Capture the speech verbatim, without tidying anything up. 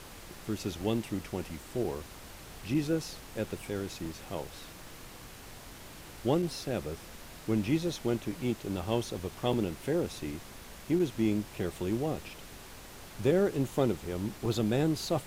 Verses one through twenty-four, Jesus at the Pharisee's house. One Sabbath, when Jesus went to eat in the house of a prominent Pharisee, he was being carefully watched. There in front of him was a man suffering